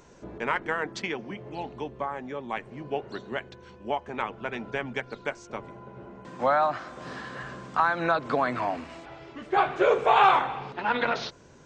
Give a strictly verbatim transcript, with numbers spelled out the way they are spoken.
And I guarantee a week won't go by in your life you won't regret walking out, letting them get the best of you. Well, I'm not going home. We've got too far! And I'm gonna